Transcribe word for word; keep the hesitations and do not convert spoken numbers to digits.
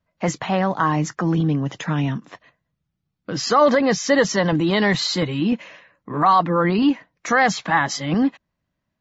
his pale eyes gleaming with triumph. Assaulting a citizen of the inner city, robbery, trespassing.